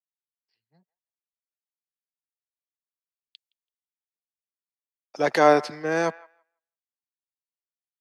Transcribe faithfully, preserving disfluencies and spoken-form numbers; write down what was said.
اهم. La carte mère.